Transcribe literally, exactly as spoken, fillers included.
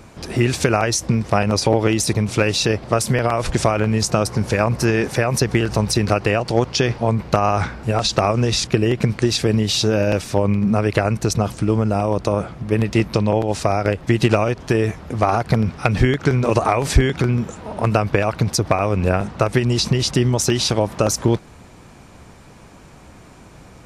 Hilfe leisten bei einer so riesigen Fläche. Was mir aufgefallen ist aus den Fernseh- Fernsehbildern sind halt Erdrutsche und da ja, staune ich gelegentlich, wenn ich äh, von Navigantes nach Blumenau oder Benedetto Novo fahre, wie die Leute wagen, an Hügeln oder auf Hügeln und an Bergen zu bauen. Ja. Da bin ich nicht immer sicher, ob das gut